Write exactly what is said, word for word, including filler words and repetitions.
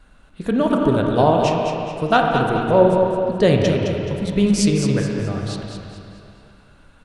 He could not have been at large, for that would have involved the danger of his being seen and recognised.